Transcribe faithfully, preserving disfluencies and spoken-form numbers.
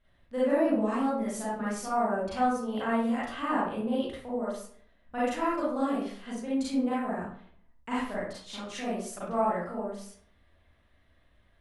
The very wildness of my sorrow tells me I yet have innate force. My track of life has been too narrow. Effort shall trace a broader course.